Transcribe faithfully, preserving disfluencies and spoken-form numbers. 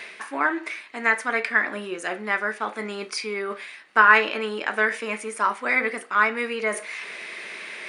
form, and that's what I currently use. I've never felt the need to buy any other fancy software because iMovie does